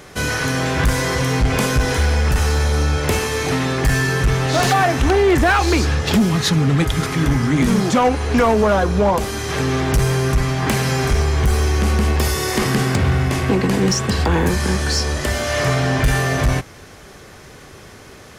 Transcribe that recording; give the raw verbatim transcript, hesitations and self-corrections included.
Somebody please help me! You want someone to make you feel real. You don't know what I want. You're gonna miss the fireworks.